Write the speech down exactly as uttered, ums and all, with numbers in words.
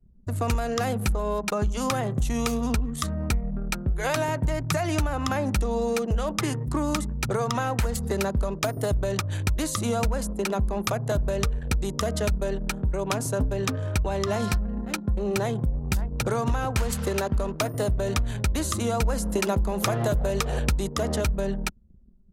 For my life, oh, but you ain't choose. Girl, I did tell you my mind, too. No big cruise. Bro, my waist is not compatible. This your waist is not comfortable. Detachable, romanceable. One life, night. Bro, my waist is not compatible. This your waist is not comfortable. Detachable.